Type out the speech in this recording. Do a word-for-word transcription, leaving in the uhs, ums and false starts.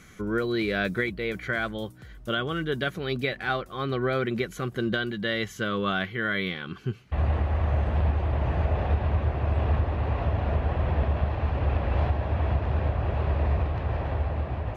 Really uh, great day of travel, but I wanted to definitely get out on the road and get something done today, so uh, here I am.